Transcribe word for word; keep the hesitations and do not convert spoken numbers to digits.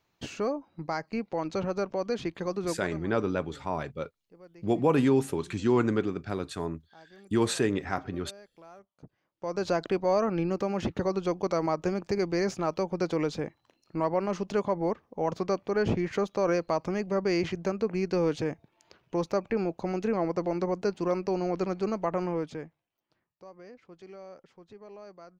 Same. We know the level's high, but what, what are your thoughts? Because you're in the middle of the peloton, you're seeing it happen. You're পদে চাকরি পাওয়ার ন্যূনতম শিক্ষাগত যোগ্যতা মাধ্যমিক থেকে বেড়ে স্নাতক হতে চলেছে। নবান্ন সূত্রে খবর, অর্থ দপ্তরের শীর্ষ স্তরে প্রাথমিকভাবে এই সিদ্ধান্ত গৃহীত হয়েছে। প্রস্তাবটি মুখ্যমন্ত্রী মমতা বন্দ্যোপাধ্যায়ের চূড়ান্ত অনুমোদনের জন্য পাঠানো হয়েছে। তবে সচিবালয় বাদ